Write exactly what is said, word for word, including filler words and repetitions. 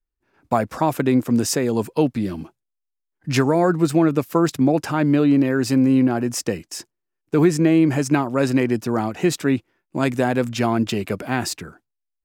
by profiting from the sale of opium. Girard was one of the first multimillionaires in the United States, though his name has not resonated throughout history like that of John Jacob Astor.